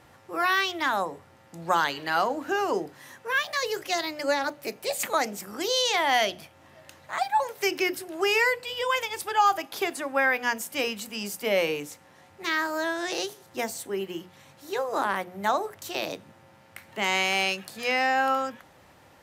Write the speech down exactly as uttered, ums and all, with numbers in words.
Rhino. Rhino? Who? Rhino, you got a new outfit. This one's weird. I don't think it's weird, do you? I think it's what all the kids are wearing on stage these days. Now, Louie? Yes, sweetie. You are no kid. Thank you.